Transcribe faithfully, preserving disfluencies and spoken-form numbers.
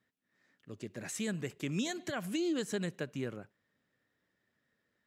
Lo que trasciende es que mientras vives en esta tierra,